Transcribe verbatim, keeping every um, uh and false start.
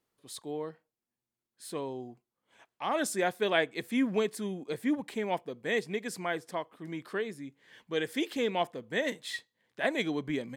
score. So honestly, I feel like if he went to, if he came off the bench, niggas might talk me crazy. But if he came off the bench, that nigga would be amazing.